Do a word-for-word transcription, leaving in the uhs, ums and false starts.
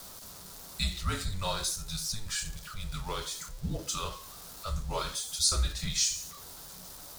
It recognized the distinction between the right to water and the right to sanitation.